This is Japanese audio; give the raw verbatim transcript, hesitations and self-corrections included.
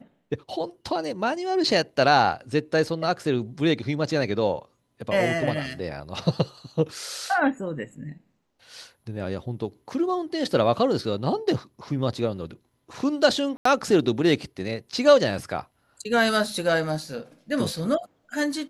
で、本当はね、マニュアル車やったら、絶対そんなアクセル、ブレーキ踏み間違いないけど、やっぱオートマなんええで、あのああ、そうですね。でね、いや、本当車運転したら分かるんですけど、なんで踏み間違うんだろうって。踏んだ瞬間、アクセルとブレーキってね、違うじゃないですか。違います、違います。でも、もう、その感じっ